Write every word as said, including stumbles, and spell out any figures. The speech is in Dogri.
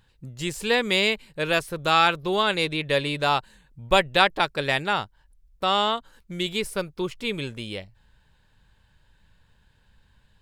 जिसलै में रसदार दुहाने दी डली दा बड्डा टक्क लैन्ना आं तां मिगी संतुश्टी मिलदी ऐ।